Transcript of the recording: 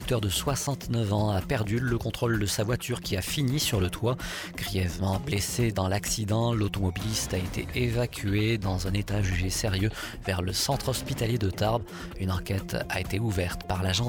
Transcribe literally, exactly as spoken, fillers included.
de soixante-neuf ans a perdu le contrôle de sa voiture qui a fini sur le toit. Grièvement blessé dans l'accident, l'automobiliste a été évacué dans un état jugé sérieux vers le centre hospitalier de Tarbes. Une enquête a été ouverte par la gendarmerie.